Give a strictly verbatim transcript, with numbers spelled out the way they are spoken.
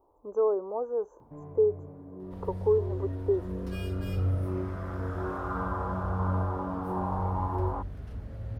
Джой, можешь спеть какую-нибудь песню?